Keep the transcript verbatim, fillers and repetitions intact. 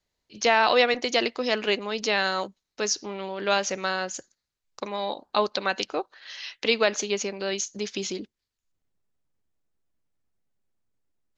Ya obviamente ya le cogí el ritmo y ya pues uno lo hace más como automático, pero igual sigue siendo dis- difícil.